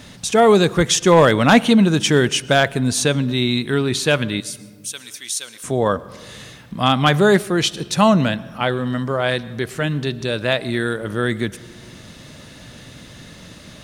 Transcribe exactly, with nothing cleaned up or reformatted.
Start with a quick story. When I came into the church back in the seventy, early seventies, seventy-three, seventy-four, uh, my very first atonement, I remember I had befriended uh, that year a very good